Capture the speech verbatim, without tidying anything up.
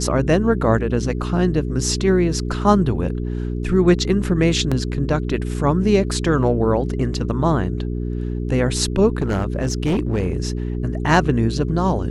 are then regarded as a kind of mysterious conduit through which information is conducted from the external world into the mind. They are spoken of as gateways and avenues of knowledge.